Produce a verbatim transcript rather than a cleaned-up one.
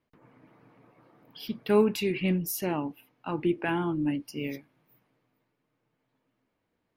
He told you himself, I'll be bound, my dear.